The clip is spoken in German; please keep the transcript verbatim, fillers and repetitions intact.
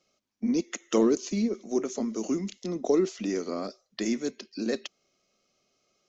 Nick Dougherty wurde vom berühmten Golflehrer David Letterman